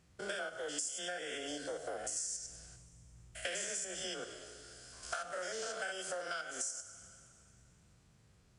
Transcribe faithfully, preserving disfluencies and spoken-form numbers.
Una policía de Benito Juárez. En ese sentido, aprovecho para informarles